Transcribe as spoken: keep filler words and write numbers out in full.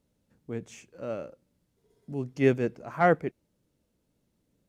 which uh, will give it a higher pitch.